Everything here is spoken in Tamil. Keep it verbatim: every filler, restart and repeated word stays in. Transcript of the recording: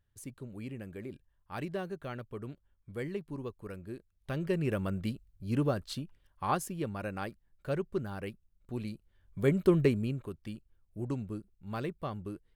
வசிக்கும் உயிரினங்களில் அரிதாகக் காணப்படும் வெள்ளைப் புருவக் குரங்கு, தங்க நிற மந்தி, இருவாச்சி, ஆசிய மரநாய், கறுப்பு நாரை, புலி, வெண்தொண்டை மீன் கொத்தி, உடும்பு, மலைப்பாம்பு